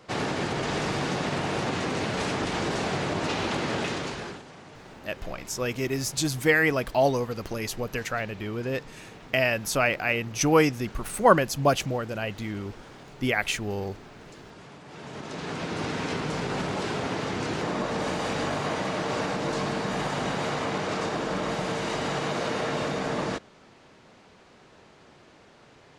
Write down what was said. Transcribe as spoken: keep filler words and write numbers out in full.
at points. Like, it is just very, like, all over the place what they're trying to do with it. And so I, I enjoy the performance much more than I do the actual